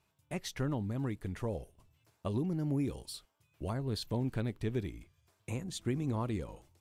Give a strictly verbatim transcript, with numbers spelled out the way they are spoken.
external memory control, aluminum wheels, wireless phone connectivity, and streaming audio.